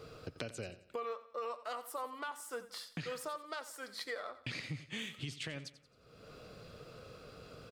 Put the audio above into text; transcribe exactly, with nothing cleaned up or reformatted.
That's it. But uh, uh, that's a message. There's a message here. He's trans...